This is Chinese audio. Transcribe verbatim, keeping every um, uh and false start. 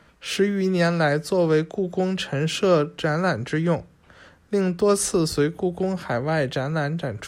十余年来作为故宫陈设展览之用，另多次随故宫海外展览展出。